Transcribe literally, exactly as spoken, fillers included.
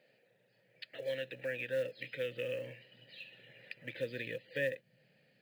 I wanted to bring it up because uh, because of the effect